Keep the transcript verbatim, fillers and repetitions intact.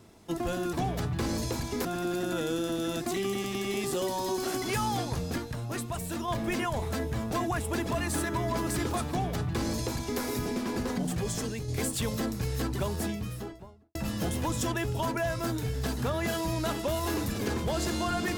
Petits oignons. Ouais, je passe ce grand pignon. Ouais, ouais, je me dis pas laisser bon, ouais, c'est pas con. On se pose sur des questions quand il faut pas. On se pose sur des problèmes quand y en a pas. Moi j'ai pas l'habitude